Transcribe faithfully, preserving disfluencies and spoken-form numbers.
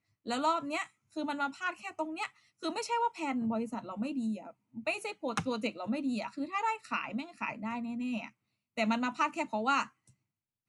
แล้วรอบเนี้ยคือมันมาพลาดแค่ตรงเนี้ยคือไม่ใช่ว่าแผนบริษัทเราไม่ดีอ่ะไม่ใช่โปรโปรเจกต์เราไม่ดีอ่ะคือถ้าได้ขายแม่งขายได้แน่ๆแต่มันมาพลาดแค่เพราะว่า